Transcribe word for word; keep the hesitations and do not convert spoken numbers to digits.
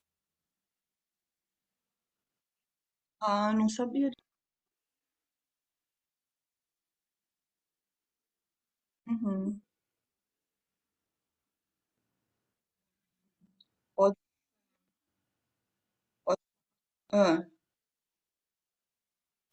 Ah, não sabia. Uhum. Pode, pode. Ah,